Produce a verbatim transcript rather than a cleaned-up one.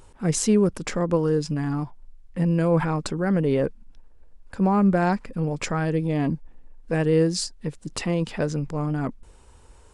I see what the trouble is now, and know how to remedy it. Come on back and we'll try it again. That is, if the tank hasn't blown up.